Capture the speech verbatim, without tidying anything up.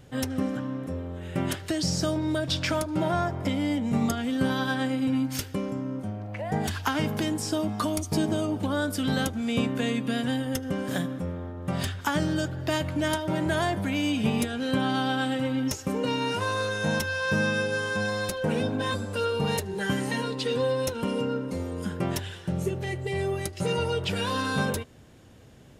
There's so much trauma in my life. I've been so cold to the ones who love me, baby. I look back now and I realize. Now, remember when I held you? You begged me with your drown.